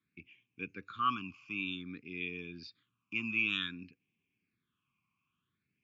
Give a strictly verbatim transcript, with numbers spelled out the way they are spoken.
that the common theme is, in the end,